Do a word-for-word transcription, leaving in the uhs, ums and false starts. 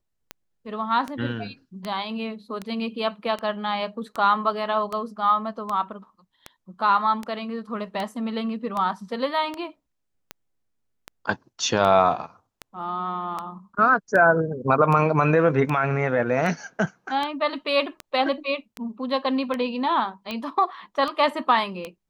फिर वहां से फिर हम्म। कहीं जाएंगे, सोचेंगे कि अब क्या करना है, या कुछ काम वगैरह होगा उस गांव में तो वहां पर काम वाम करेंगे तो थोड़े पैसे मिलेंगे, फिर वहां से चले जाएंगे। अच्छा। हाँ। हाँ चल, मतलब मंग, मंदिर में भीख मांगनी है पहले हैं। नहीं, पहले पेट पहले पेट पूजा करनी पड़ेगी ना, नहीं तो चल कैसे पाएंगे।